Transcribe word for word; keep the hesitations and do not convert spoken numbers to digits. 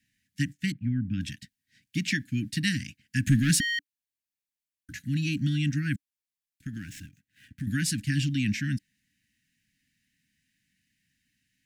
that fit your budget. Get your quote today at Progressive. twenty-eight million drivers. Progressive. Progressive Casualty Insurance.